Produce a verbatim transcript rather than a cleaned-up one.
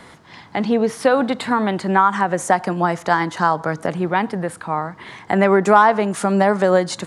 And he was so determined to not have his second wife die in childbirth that he rented this car, and they were driving from their village to